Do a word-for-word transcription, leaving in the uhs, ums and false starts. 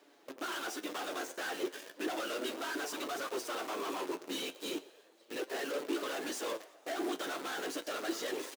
bana suke bala bastali la wala bi bana suke basa ko sala mama go piki le pelo bi ko la biso e muta na bana so tala ba